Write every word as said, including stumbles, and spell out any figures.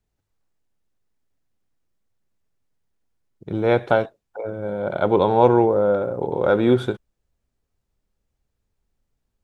اللي هي بتاعت آه، ابو الانوار و... وابي يوسف.